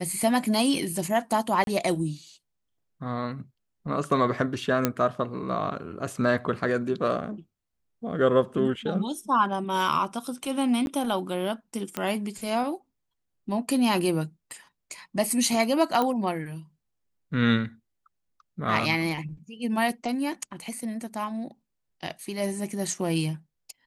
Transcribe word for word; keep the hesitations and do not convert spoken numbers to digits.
بس سمك ني الزفرة بتاعته عالية قوي. آه. انا اصلا ما بحبش يعني انت عارفه ال- الاسماك والحاجات دي، ف ما جربتوش يعني. بص، على ما اعتقد كده ان انت لو جربت الفرايد بتاعه ممكن يعجبك، بس مش هيعجبك اول مرة. امم. ه- آه. يعني هتيجي المرة التانية هتحس ان انت طعمه آه، فيه لذيذة كده شوية.